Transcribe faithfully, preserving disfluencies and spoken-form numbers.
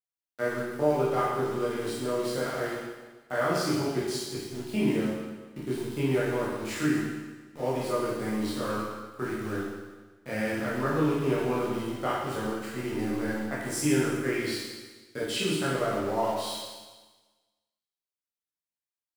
I recall the doctors letting us know, he said, I, I honestly hope it's, it's leukemia, because leukemia I know I can treat. All these other things are pretty great. And I remember looking at one of the doctors that were treating him, and I could see in her face that she was kind of at a loss